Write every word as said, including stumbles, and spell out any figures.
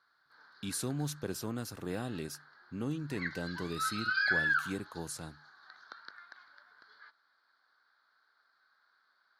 Y somos personas reales, no intentando decir cualquier cosa.